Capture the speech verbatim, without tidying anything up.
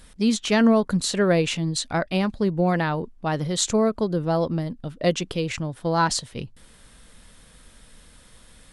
These general considerations are amply borne out by the historical development of educational philosophy.